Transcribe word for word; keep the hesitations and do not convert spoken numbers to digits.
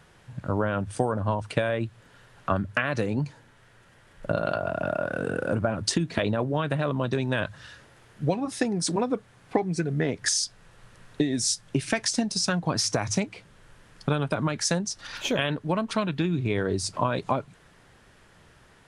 around four and a half K. I'm adding uh, at about two K. Now, why the hell am I doing that? One of the things, one of the problems in a mix is effects tend to sound quite static. I don't know if that makes sense. Sure. And what I'm trying to do here is I, I